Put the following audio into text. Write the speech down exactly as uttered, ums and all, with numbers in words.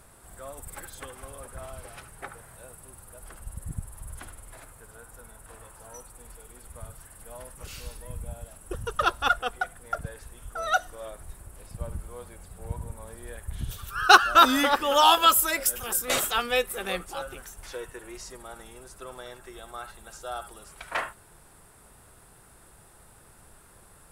Gal solo ārā. Jā, tu skaties. Kad veceniem kaut kāds augstnīgs var izbāzt galvu par to logu ārā. Iekniedēs ikoniņu klāt. Es varu grozīt spogu no iekšas. Labas ekstras visam veceniem patiks. Šeit ir visi mani instrumenti, ja mašina sāples.